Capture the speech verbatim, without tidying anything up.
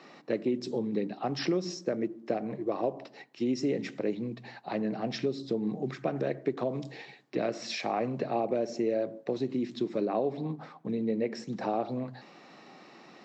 Da geht es um den Anschluss, damit dann überhaupt Gysi entsprechend einen Anschluss zum Umspannwerk bekommt. Das scheint aber sehr positiv zu verlaufen und in den nächsten Tagen